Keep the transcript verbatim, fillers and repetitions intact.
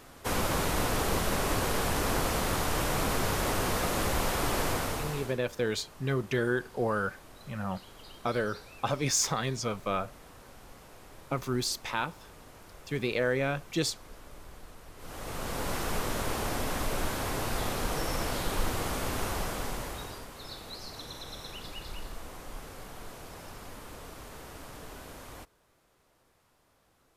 Even if there's no dirt or, you know, other obvious signs of uh, of Roost's path through the area, just